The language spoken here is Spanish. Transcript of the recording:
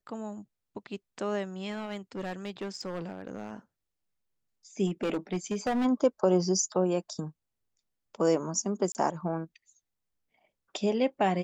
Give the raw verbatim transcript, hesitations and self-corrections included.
como un poquito de miedo aventurarme yo sola, ¿verdad? Sí, pero precisamente por eso estoy aquí. Podemos empezar juntas. ¿Qué le parece